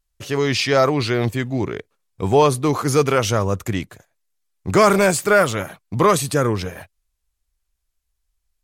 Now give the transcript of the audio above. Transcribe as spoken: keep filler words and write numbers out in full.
размахивающие оружием фигуры. Воздух задрожал от крика. «Горная стража! Бросить оружие!»